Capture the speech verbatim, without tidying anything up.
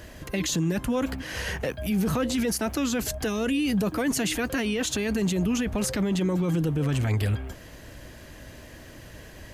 Action Network i wychodzi więc na to, że w teorii do końca świata i jeszcze jeden dzień dłużej Polska będzie mogła wydobywać węgiel.